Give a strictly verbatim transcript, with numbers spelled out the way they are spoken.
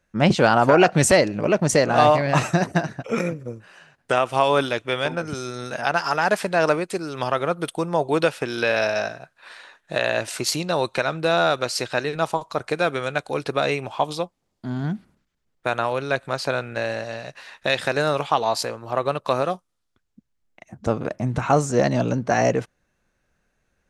ماشي، انا ف بقول لك مثال، بقول لك مثال انا اه كمان. طب هقول لك، بما ان قول. ال... انا انا عارف ان اغلبيه المهرجانات بتكون موجوده في ال... آه، في سينا والكلام ده، بس خلينا افكر كده، بما انك قلت بقى ايه محافظه، امم. فانا هقول لك مثلا آه، آه، خلينا نروح على العاصمه، مهرجان القاهره. طب انت حظ يعني ولا انت عارف؟